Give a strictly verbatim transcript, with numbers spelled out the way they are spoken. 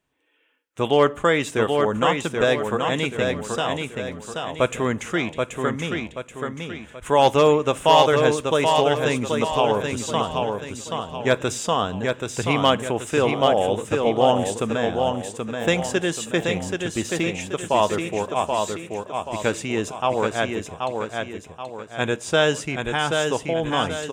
The Lord prays, therefore, not to beg for anything himself, but to entreat for me. For although the Father has placed all things in the power of the Son, yet the Son, that he might fulfill all that belongs to man, thinks it is fitting to beseech the Father for us, because he is our advocate. And it says he passed the whole night